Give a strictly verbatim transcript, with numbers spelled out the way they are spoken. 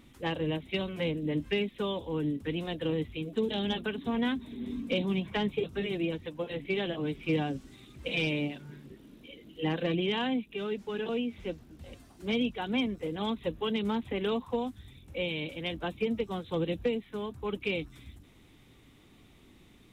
la relación del, del peso o el perímetro de cintura de una persona es una instancia previa, se puede decir, a la obesidad. Eh, la realidad es que hoy por hoy se médicamente, ¿no?, se pone más el ojo eh, en el paciente con sobrepeso. ¿Por qué?